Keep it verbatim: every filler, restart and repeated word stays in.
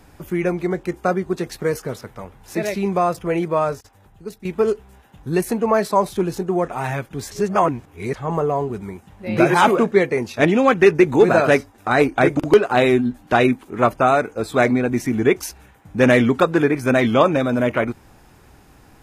Freedom कि मैं कितना भी कुछ एक्सप्रेस कर सकता हूँ. Sixteen bars, twenty bars, because people listen to my songs to listen to what I have to say. Sit down, hum along with me. They that have to pay attention. And you know what? They they go with back. Us. Like I I Google, I type Raftaar uh, Swag Mera Desi lyrics. Then I look up the lyrics. Then I learn them, and then I try to.